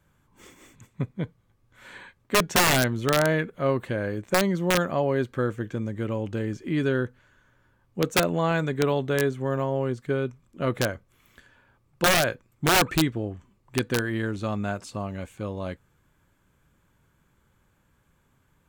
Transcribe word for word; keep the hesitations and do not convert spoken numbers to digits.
Good times, right? Okay. Things weren't always perfect in the good old days either. What's that line? The good old days weren't always good. Okay. But more people get their ears on that song, I feel like.